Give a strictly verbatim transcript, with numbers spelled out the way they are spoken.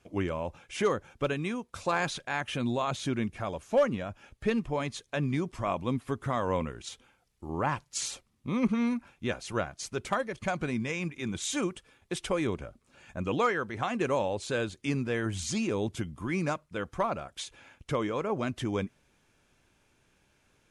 we all? Sure, but a new class action lawsuit in California pinpoints a new problem for car owners. Rats. Mm-hmm. Yes, rats. The target company named in the suit is Toyota. And the lawyer behind it all says in their zeal to green up their products, Toyota went to an